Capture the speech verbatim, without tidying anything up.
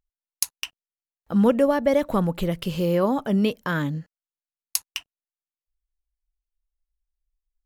Mũndũ wa mbere kwamũkĩra kĩheo nĩ Anne.